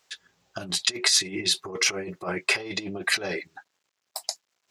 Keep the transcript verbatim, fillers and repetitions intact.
and Dixie is portrayed by Cady McClain.